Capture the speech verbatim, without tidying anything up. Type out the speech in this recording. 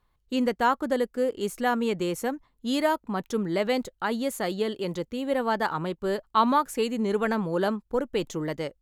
இந்த தாக்குதலுக்கு இஸ்லாமிய தேசம், ஈராக் மற்றும் லெவன்ட் (ஐ எஸ் ஐ எல்) என்ற தீவிரவாத அமைப்பு அமாக் செய்தி நிறுவனம் மூலம் பொறுப்பேற்றுள்ளது.